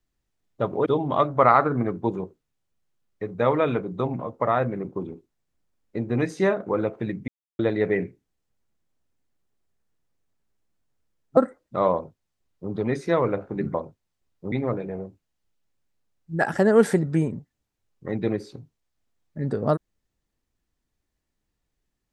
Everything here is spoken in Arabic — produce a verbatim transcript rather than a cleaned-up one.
طب قول ضم اكبر عدد من الجزر. الدوله اللي بتضم اكبر عدد من الجزر، اندونيسيا ولا الفلبين ولا اليابان؟ اه، اندونيسيا ولا الفلبين؟ الفلبين ولا اليابان؟ لا، خلينا نقول فiliبين. اندونيسيا. انت